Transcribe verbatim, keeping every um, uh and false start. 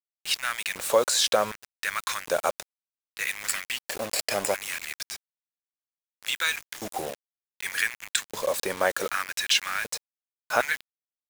gleichnamigen Volksstamm der Makonde ab, der in Mosambik und Tansania lebt. Wie bei Lupuko, dem Rindentuch, auf dem Michael Armitage malt, handelt